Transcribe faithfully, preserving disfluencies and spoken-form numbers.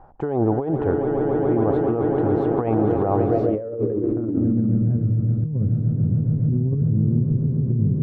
During the winter, we must look to the springs around the Sierra